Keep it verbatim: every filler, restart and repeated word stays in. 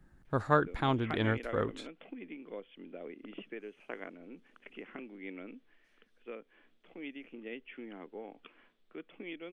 Her heart pounded in her throat.